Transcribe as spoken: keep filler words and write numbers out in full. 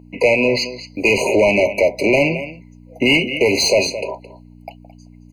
Mexicanos de Juanacatlán y El Salto.